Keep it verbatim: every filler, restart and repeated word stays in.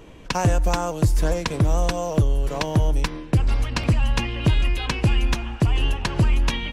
Higher powers taking a hold on me.